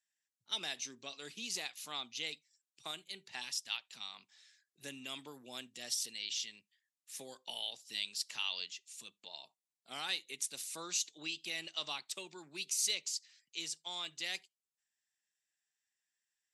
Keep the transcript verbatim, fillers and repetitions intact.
I'm at Drew Butler. He's at From Jake. punt and pass dot com, the number one destination for all things college football. All right, it's the first weekend of October. Week six is on deck.